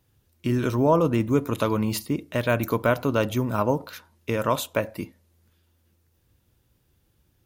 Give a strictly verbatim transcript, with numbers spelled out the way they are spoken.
Il ruolo dei due protagonisti era ricoperto da June Havoc e Ross Petty.